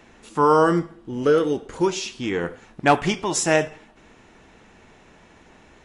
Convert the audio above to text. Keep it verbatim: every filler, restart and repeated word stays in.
firm little push here. Now people said,